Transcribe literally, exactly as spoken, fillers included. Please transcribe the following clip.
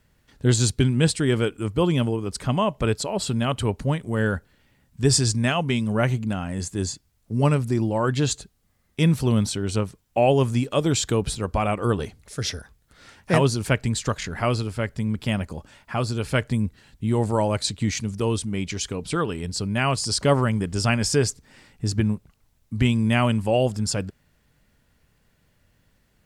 there's this been mystery of it, of building envelope that's come up, but it's also now to a point where this is now being recognized as one of the largest influencers of all of the other scopes that are bought out early. For sure. How and, is it affecting structure? How is it affecting mechanical? How is it affecting the overall execution of those major scopes early? And so now it's discovering that Design Assist has been being now involved inside the